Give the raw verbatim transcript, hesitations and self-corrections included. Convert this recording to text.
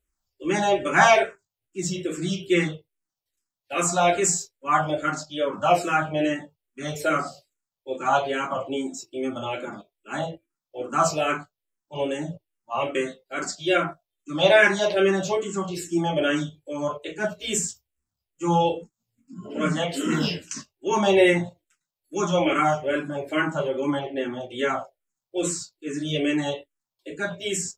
तो मैंने बगैर किसी तफरीक के दस लाख इस वार्ड में खर्च किया और दस लाख मैंने बेग साहब को कहा कि आप अपनी स्कीमें बनाकर लाएं और दस लाख उन्होंने वहाँ पे खर्च किया। जो मेरा एरिया था मैंने छोटी छोटी स्कीमें बनाई और इकतीस जो प्रोजेक्ट थे वो मैंने वो जो हमारा डेवलपमेंट फंड था जो गवर्नमेंट ने हमें दिया उसके जरिए मैंने इकतीस